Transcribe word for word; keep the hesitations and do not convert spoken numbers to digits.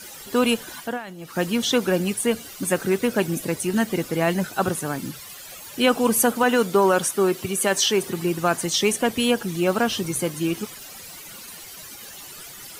территорий, ранее входивших в границы закрытых административно-территориальных образований. И о курсах валют: доллар стоит пятьдесят шесть рублей двадцать шесть копеек, евро шестьдесят девять рублей.